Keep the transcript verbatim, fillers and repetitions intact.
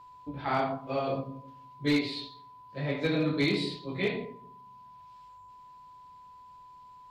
have a base, a hexagonal base. Okay.